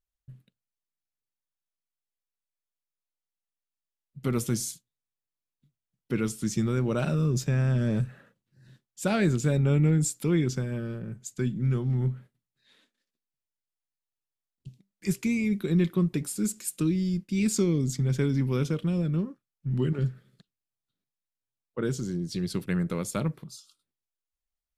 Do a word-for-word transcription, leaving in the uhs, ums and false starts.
Pero estoy, pero estoy siendo devorado, o sea, ¿sabes? O sea, no, no estoy, o sea, estoy, no, es que en el contexto es que estoy tieso, sin hacer, sin poder hacer nada, ¿no? Bueno, por eso, si, si mi sufrimiento va a estar, pues.